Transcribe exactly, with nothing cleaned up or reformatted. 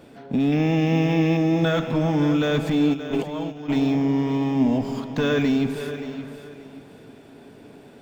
إنكم لفي قول مختلف